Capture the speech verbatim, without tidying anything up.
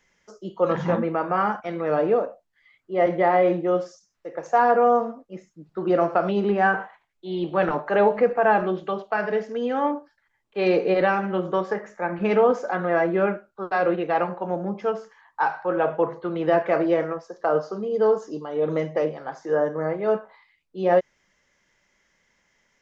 y conoció Ajá. a mi mamá en Nueva York. Y allá ellos se casaron y tuvieron familia. Y bueno, creo que para los dos padres míos, que eran los dos extranjeros a Nueva York, claro, llegaron como muchos a, por la oportunidad que había en los Estados Unidos y mayormente en la ciudad de Nueva York. Y a